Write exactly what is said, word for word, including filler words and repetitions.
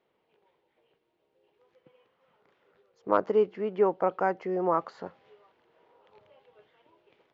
смотреть видео про катю и макса